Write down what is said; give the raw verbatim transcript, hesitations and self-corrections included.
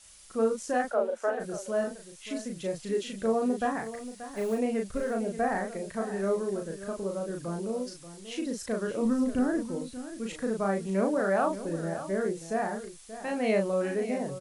clothes sack on the front of the sled, she suggested it should go on the back. And when they had put it on the back and covered it over with a couple of other bundles, she discovered overlooked articles, which could abide nowhere else but in that very sack, and they unloaded again.